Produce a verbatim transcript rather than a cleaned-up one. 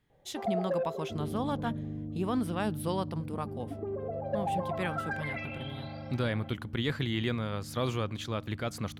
Шик немного похож на золото, его называют золотом дураков. Ну, в общем, теперь вам все понятно про меня. Да, и мы только приехали, и Елена сразу же начала отвлекаться на что-то